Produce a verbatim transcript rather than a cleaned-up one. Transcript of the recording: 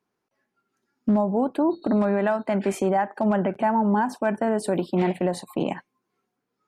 Mobutu promovió la autenticidad como el reclamo más fuerte de su original filosofía.